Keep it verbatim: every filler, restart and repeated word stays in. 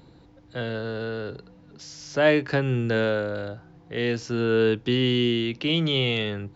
Uh, second uh, is beginning